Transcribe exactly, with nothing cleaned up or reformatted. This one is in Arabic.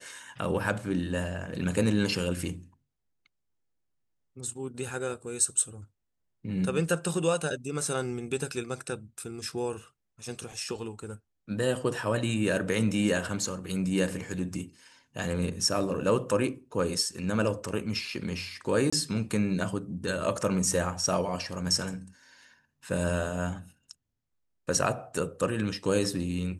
او حابب ال- المكان اللي انا شغال فيه. مظبوط، دي حاجة كويسة بصراحة. طب مم. انت بتاخد وقت قد ايه مثلا من بيتك للمكتب في المشوار عشان تروح الشغل وكده؟ باخد حوالي أربعين دقيقة خمسة وأربعين دقيقة في الحدود دي. يعني ساعة إلا ربع لو الطريق كويس، إنما لو الطريق مش مش كويس ممكن آخد أكتر من ساعة، ساعة وعشرة مثلا. ف فساعات الطريق اللي مش كويس